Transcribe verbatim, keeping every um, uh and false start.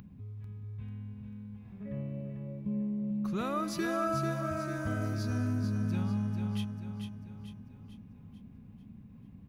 Close your eyes and don't